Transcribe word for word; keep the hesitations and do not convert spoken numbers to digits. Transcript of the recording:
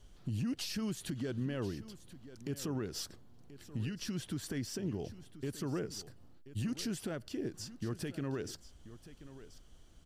You choose to get married, it's a risk. You choose to stay single, it's a risk. You choose to have kids, you're taking a risk.